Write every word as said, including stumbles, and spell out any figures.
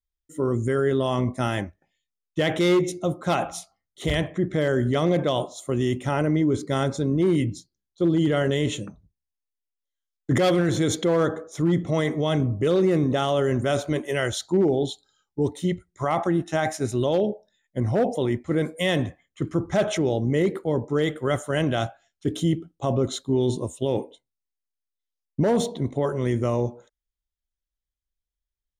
for a very long time. Decades of cuts can't prepare young adults for the economy Wisconsin needs to lead our nation. The governor's historic three point one billion dollars investment in our schools will keep property taxes low and hopefully put an end to perpetual make or break referenda to keep public schools afloat. Most importantly, though,